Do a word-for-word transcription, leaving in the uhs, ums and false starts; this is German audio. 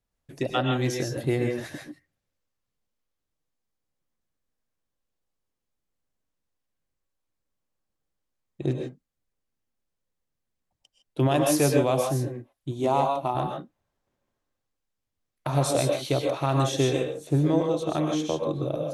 Die Animes empfehlen. Äh, Du meinst ja, du warst in Japan. Hast du eigentlich japanische Filme oder so angeschaut oder?